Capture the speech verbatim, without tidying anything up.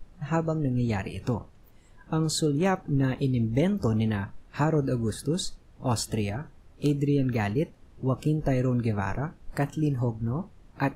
habang nangyayari ito. Ang sulyap na inimbento nina Harold Augustus, Austria, Adrian Galit, Joaquin Tyrone Guevara, Kathleen Hogno, at